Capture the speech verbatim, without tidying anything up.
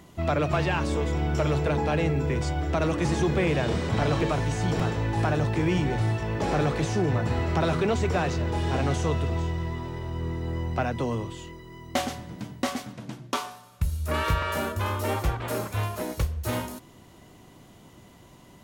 Para los payasos, para los transparentes, para los que se superan, para los que participan, para los que viven, para los que suman, para los que no se callan, para nosotros, para todos.